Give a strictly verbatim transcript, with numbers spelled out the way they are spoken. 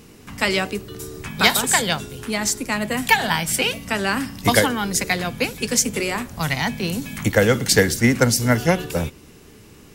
Καλλιόπη. Γεια σου, Καλλιόπη. Γεια σου, τι κάνετε? Καλά, εσύ? Καλά. Πόσο χρονών κα... είσαι, Καλλιόπη? είκοσι τρία. Ωραία, τι? Η Καλλιόπη, ξέρεις τι, ήταν στην αρχαιότητα.